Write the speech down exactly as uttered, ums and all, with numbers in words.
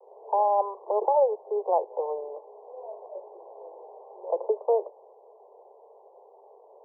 Um, we'll probably choose like three. Like six foot?